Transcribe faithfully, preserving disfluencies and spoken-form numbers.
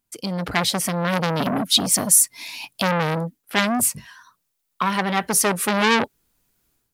in the precious and mighty name of Jesus. Amen. Friends, I'll have an episode for you